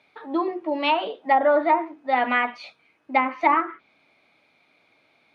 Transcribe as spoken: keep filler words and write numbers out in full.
d'un pomell de roses de maig, de sa